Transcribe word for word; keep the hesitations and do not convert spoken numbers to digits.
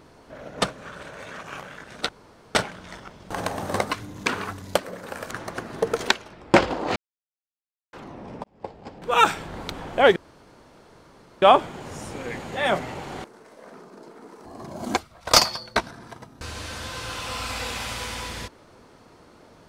Ah, there we go. Sick. Damn.